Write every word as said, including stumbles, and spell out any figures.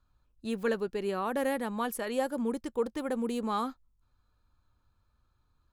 இவ்வளவு பெரிய ஆர்டர நம்மால் சரியாக முடித்து கொடுத்துவிட முடியுமா?